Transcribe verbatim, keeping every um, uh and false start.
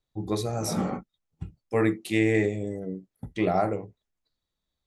o cosas así. Porque, claro,